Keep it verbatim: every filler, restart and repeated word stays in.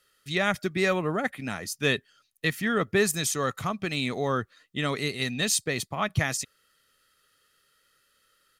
you have to be able to recognize that if you're a business or a company or, you know, in, in this space, podcasting,